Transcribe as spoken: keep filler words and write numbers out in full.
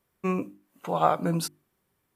boah, mit dem